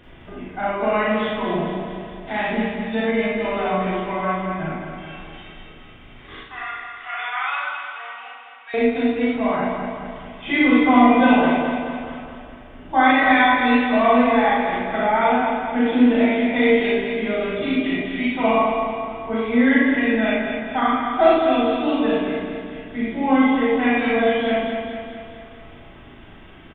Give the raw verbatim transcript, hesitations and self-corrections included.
uh, going to school, and he's living in Philadelphia for right now. Agency Park. She was from Philly. Quite athlete, all active, but I pursued the education field of teaching. She taught for years in the Coastal School District before she attended Westchester